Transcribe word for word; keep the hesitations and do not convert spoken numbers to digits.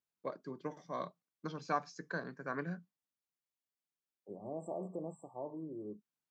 وقت وتروح اتناشر ساعة في السكة، يعني أنت تعملها؟ يعني أنا سألت ناس صحابي